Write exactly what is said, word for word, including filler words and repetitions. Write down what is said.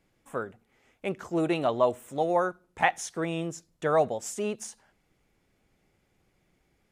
offered, including a low floor, pet screens, durable seats,